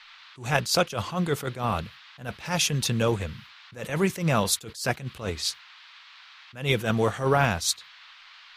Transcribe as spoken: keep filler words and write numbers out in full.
who had such a hunger for God and a passion to know Him that everything else took second place. Many of them were harassed.